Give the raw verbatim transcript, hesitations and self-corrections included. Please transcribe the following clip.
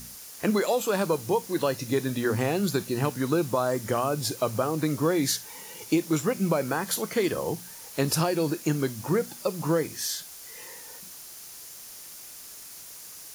And we also have a book we'd like to get into your hands that can help you live by God's abounding grace. It was written by Max Lucado, entitled In the Grip of Grace.